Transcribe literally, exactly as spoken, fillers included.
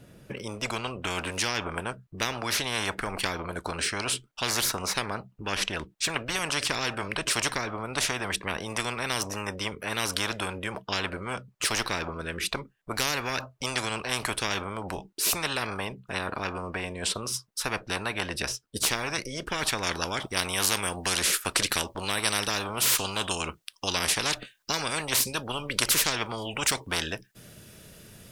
Indigo'nun dördüncü albümünü, Ben Bu İşi Niye Yapıyorum Ki albümünü konuşuyoruz. Hazırsanız hemen başlayalım. Şimdi bir önceki albümde, çocuk albümünde şey demiştim, yani Indigo'nun en az dinlediğim, en az geri döndüğüm albümü çocuk albümü demiştim. Ve galiba Indigo'nun en kötü albümü bu. Sinirlenmeyin eğer albümü beğeniyorsanız, sebeplerine geleceğiz. İçeride iyi parçalar da var. Yani Yazamıyorum, Barış, Fakir Kal, bunlar genelde albümün sonuna doğru olan şeyler. Ama öncesinde bunun bir geçiş albümü olduğu çok belli.